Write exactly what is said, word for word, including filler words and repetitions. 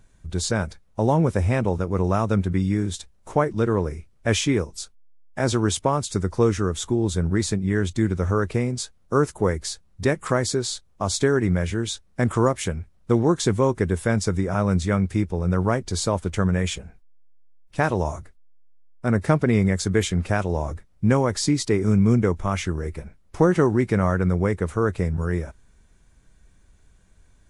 descent, along with a handle that would allow them to be used, quite literally, as shields. As a response to the closure of schools in recent years due to the hurricanes, earthquakes, debt crisis, austerity measures, and corruption, the works evoke a defense of the island's young people and their right to self-determination. Catalogue. An accompanying exhibition catalogue, No existe un mundo Puerto Rican, Puerto Rican art in the wake of Hurricane Maria.